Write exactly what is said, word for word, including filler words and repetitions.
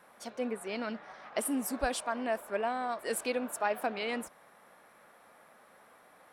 Ich habe den gesehen und es ist ein super spannender Thriller. Es geht um zwei Familien.